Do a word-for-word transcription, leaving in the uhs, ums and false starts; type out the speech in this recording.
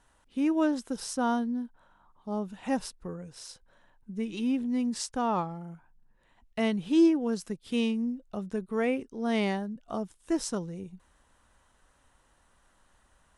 He was the son of Hesperus, the evening star, and he was the king of the great land of Thessaly.